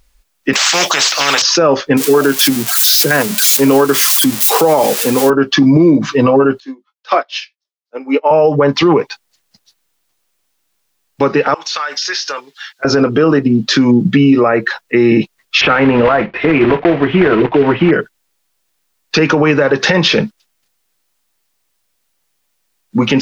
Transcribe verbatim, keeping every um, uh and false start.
it focused on itself in order to stand, in order to crawl, in order to move, in order to touch. And we all went through it. But the outside system has an ability to be like a shining light. Hey, look over here, look over here. Take away that attention. We can